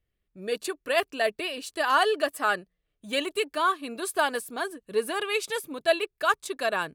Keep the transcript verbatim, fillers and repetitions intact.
مےٚ چھ پرٛیتھ لٹہ اشتعال گژھان ییٚلہ تہ کانٛہہ ہندوستانس منٛز ریزرویشنس متعلق کتھ چھ کران۔